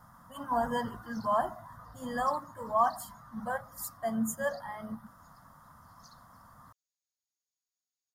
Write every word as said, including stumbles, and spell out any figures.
When was a little boy, he loved to watch Bud Spencer and